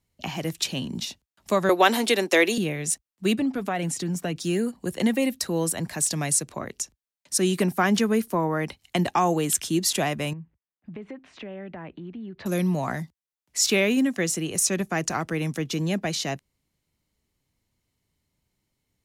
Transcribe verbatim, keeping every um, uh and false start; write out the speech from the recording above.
ahead of change. For over one hundred thirty years, we've been providing students like you with innovative tools and customized support, so you can find your way forward and always keep striving. Visit strayer dot e d u to learn more. Strayer University is certified to operate in Virginia by Chev.